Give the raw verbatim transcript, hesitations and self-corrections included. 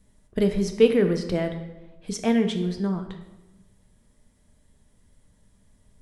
But if his vigor was dead, his energy was not.